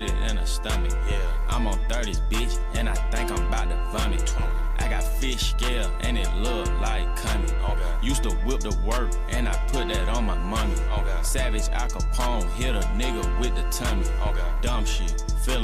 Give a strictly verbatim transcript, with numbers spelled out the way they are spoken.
in her stomach. Yeah. I'm on thirties, bitch, and I think I'm about to vomit. I got fish scale, and it look like coming. Okay. Used to whip the work, and I put that on my mommy. Okay. Savage Al Capone, hit a nigga with the tummy. Okay. Dumb shit.